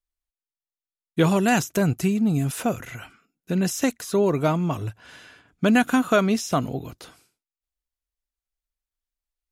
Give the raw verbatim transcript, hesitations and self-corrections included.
Jag har läst den tidningen förr. Den är sex år gammal, men jag kanske har missat något.